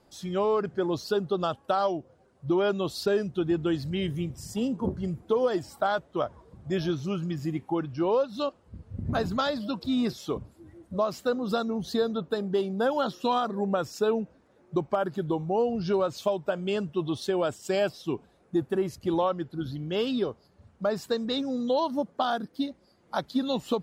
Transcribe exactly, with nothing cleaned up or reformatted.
Senhor, pelo Santo Natal do Ano Santo de dois mil e vinte e cinco, pintou a estátua de Jesus Misericordioso, mas mais do que isso, nós estamos anunciando também não a só a arrumação do Parque do Monge, o asfaltamento do seu acesso de três quilômetros e meio, mas também um novo parque aqui no